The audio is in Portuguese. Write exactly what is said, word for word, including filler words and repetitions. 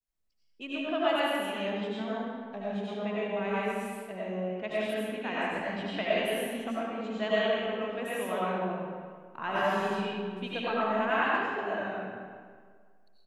E nunca mais assim, a gente não, a gente não pegou mais é, questões criminais, né? A gente pega assim, só que a gente delega para o professor agora. Aí a gente fica com a metade da,